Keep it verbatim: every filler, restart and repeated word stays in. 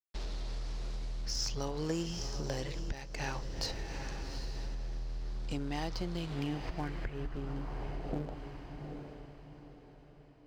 Slowly let it back out. Imagine a newborn baby.